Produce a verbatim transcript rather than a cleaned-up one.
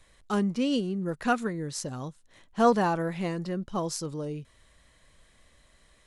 Undine, recovering herself, held out her hand impulsively.